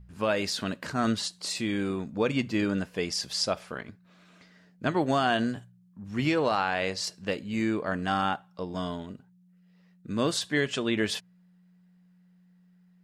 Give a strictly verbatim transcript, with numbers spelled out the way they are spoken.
advice when it comes to what do you do in the face of suffering. Number one, realize that you are not alone. Most spiritual leaders